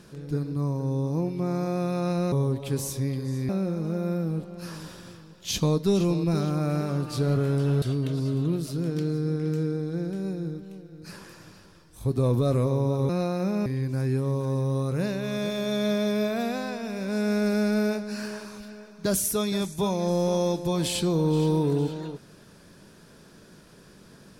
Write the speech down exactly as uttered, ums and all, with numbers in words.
نامه کسی چادر و مجره روزه خدا برای نیاره دستای باباشو